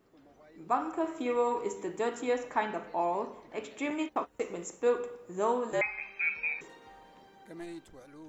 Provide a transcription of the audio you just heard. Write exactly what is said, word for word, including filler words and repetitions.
Bunker fuel is the dirtiest kind of oil, extremely toxic when spilled, though less.